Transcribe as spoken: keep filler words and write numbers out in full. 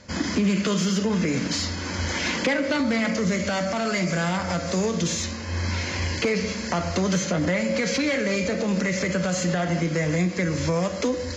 e de todos os governos. Quero também aproveitar para lembrar a todos, que, a todas também, que fui eleita como prefeita da cidade de Belém pelo voto